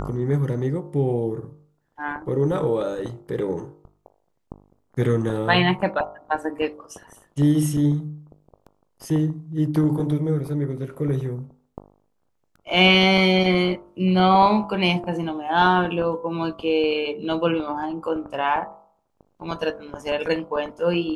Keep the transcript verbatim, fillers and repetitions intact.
con mi mejor amigo por, Ah, por una boda ahí, pero, pero nada. vainas que pasan, pasan qué cosas. Sí, sí, sí. ¿Y tú con tus mejores amigos del colegio? Eh, no, con ellas casi no me hablo, como que nos volvimos a encontrar, como tratando de hacer el reencuentro y